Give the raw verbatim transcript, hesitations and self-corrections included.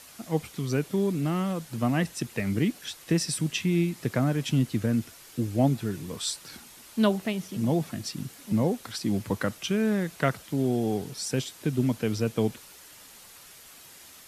общо взето на дванайсети септември ще се случи така нареченият ивент Wanderlust. Много фенси. Много фенси. Много красиво плакатче. Както сещате, думата е взета от